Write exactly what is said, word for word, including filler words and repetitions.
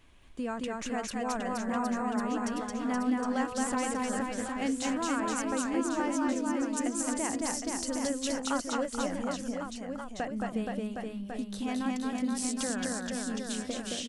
The otter treads water now on the right, now on the left side of the and tries by utilizing his roots and steps to lift her up with him, but in vain. He cannot even stir the huge fish.